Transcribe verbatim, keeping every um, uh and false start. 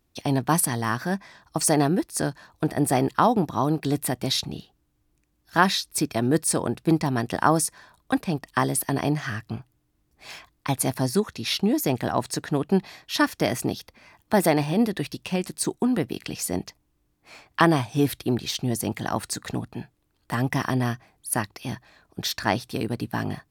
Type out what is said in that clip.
Eine Wasserlache, auf seiner Mütze und an seinen Augenbrauen glitzert der Schnee. Rasch zieht er Mütze und Wintermantel aus und hängt alles an einen Haken. Als er versucht, die Schnürsenkel aufzuknoten, schafft er es nicht, weil seine Hände durch die Kälte zu unbeweglich sind. Anna hilft ihm, die Schnürsenkel aufzuknoten. »Danke, Anna«, sagt er und streicht ihr über die Wange.